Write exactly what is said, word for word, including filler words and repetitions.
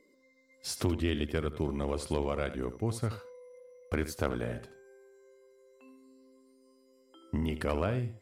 Студия литературного слова «Радио Посох» представляет Николай